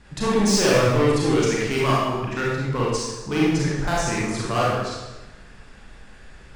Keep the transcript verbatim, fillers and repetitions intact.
A token sailor hove to as they came up with the drifting boats, laden to capacity with survivors.